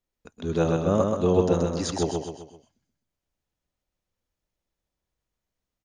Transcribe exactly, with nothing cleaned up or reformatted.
de la main lors d'un discours.